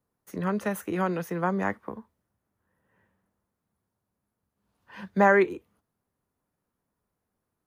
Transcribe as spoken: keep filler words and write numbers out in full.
sin håndtaske i hånden og sin varme jakke på. Mary